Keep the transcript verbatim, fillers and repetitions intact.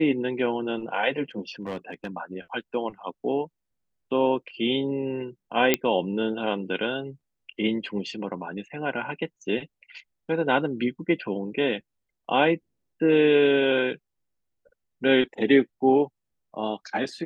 있는 경우는 아이들 중심으로 되게 많이 활동을 하고 또 긴 아이가 없는 사람들은 개인 중심으로 많이 생활을 하겠지. 그래서 나는 미국이 좋은 게 아이들을 데리고 어 갈 수